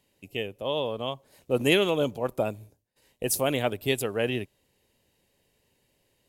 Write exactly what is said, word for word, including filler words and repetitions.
y que todo, ¿no? Los niños no le importan. It's funny how the kids are ready to